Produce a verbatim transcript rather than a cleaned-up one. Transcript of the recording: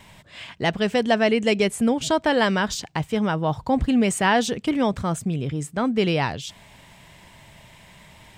La préfète de la vallée de la Gatineau, Chantal Lamarche, affirme avoir compris le message que lui ont transmis les résidents de Déléage.